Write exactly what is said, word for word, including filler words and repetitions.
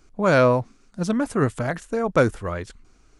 Well, as a matter of fact, they are both right.